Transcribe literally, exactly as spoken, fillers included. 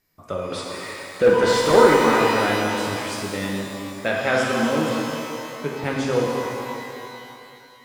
those. The, the storyline that I'm most interested in that has the most potential